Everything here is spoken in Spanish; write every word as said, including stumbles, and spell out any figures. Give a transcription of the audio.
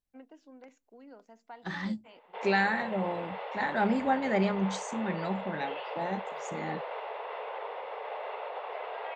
realmente es un descuido, o sea, es falta Ay, de, de claro, claro, a mí igual me daría muchísimo enojo, la verdad, o sea,